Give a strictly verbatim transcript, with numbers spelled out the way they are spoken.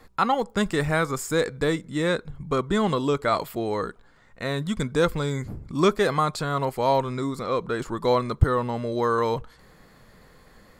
I don't think it has a set date yet, but be on the lookout for it. And you can definitely look at my channel for all the news and updates regarding the paranormal world.